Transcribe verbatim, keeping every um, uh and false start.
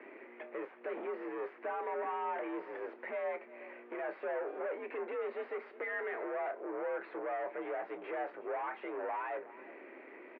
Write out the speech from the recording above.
He uses his thumb a lot, he uses his pick, you know, so what you can do is just experiment what works well for you. I suggest watching live